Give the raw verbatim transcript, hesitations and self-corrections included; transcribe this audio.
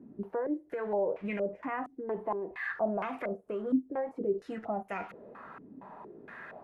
First, they will, you know, transfer that amount from savings start to the coupon stack.